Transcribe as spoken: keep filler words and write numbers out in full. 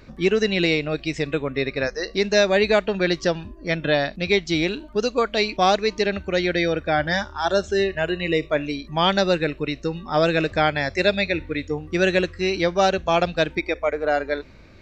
இறுதி நிலையை நோக்கி சென்று கொண்டிருக்கிறது. இந்த வழிகாட்டும் வெளிச்சம் என்ற நிகழ்ச்சியில் புதுக்கோட்டை பார்வை திறன் குறையுடையோருக்கான அரசு நடுநிலை பள்ளி மாணவர்கள் குறித்தும் அவர்களுக்கான திறமைகள் குறித்தும் இவர்களுக்கு எவ்வாறு பாடம் கற்பிக்கப்படுகிறார்கள்,